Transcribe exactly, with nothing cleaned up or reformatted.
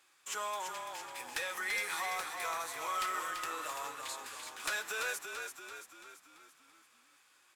Strong in every heart, God's word belongs. Let the